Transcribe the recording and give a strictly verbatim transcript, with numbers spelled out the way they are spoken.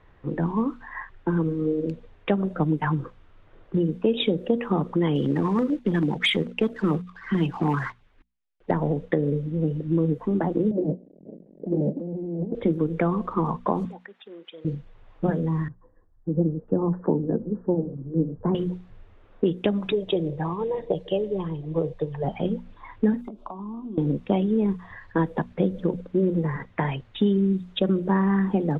đó um, trong cộng đồng, thì cái sự kết hợp này nó là một sự kết hợp hài hòa. Đầu từ ngày mười tháng bảy thì buổi đó họ có một cái chương trình gọi là dành cho phụ nữ vùng miền Tây. Thì trong chương trình đó nó sẽ kéo dài mười tuần lễ. Nó sẽ có những cái à, tập thể dục như là tài chi, Zumba hay là